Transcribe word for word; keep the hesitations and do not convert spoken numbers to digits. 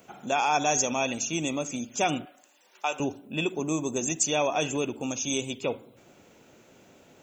la'ala jamalin shine mafi kyan ado lil qulubi ga zuciya wa ajwa da kuma shi yahi kyau